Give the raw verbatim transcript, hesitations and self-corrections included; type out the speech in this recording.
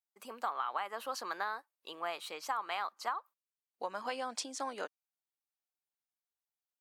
听不懂老外在说什么呢？因为学校没有教。我们会用轻松有